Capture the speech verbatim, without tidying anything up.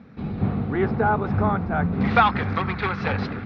Re-establish contact. Falcon, moving to assist.